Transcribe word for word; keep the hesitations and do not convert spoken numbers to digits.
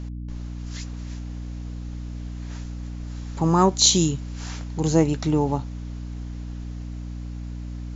помолчи грузовик лева